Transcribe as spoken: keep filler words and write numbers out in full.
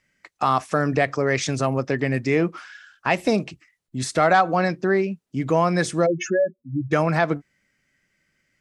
uh, firm declarations on what they're going to do. I think you start out one and three, you go on this road trip, you don't have a